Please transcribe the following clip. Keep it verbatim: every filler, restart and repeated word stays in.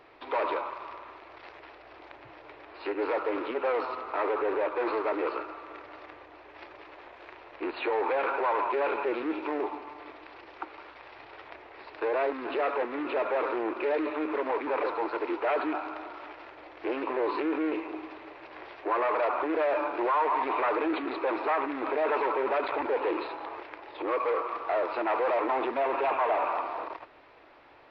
Pode. Se desatendidas as advertências da mesa, e se houver qualquer delito, será imediatamente aberto um inquérito e promovida a responsabilidade, inclusive com a lavratura do auto de flagrante indispensável e entregue às autoridades competentes. Senhor senador Armando de Mello tem a palavra.